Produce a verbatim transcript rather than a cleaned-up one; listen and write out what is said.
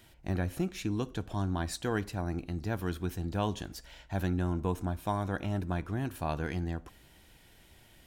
and I think she looked upon my storytelling endeavors with indulgence, having known both my father and my grandfather in their